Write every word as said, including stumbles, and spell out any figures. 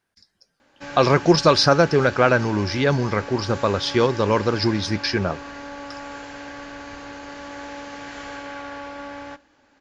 El recurs d'alçada té una clara analogia amb un recurs d'apel·lació de l'ordre jurisdiccional.